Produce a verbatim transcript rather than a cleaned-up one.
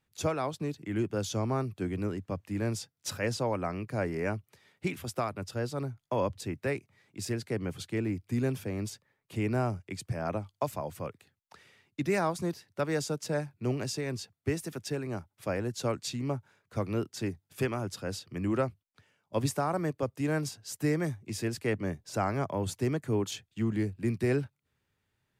tolv afsnit i løbet af sommeren dykker ned i Bob Dylans tres år lange karriere, helt fra starten af tresserne og op til i dag, i selskab med forskellige Dylan-fans, kendere, eksperter og fagfolk. I det her afsnit, der vil jeg så tage nogle af seriens bedste fortællinger fra alle tolv timer, kogt ned til femoghalvtreds minutter. Og vi starter med Bob Dylans stemme i selskab med sanger og stemmecoach Julie Lindell.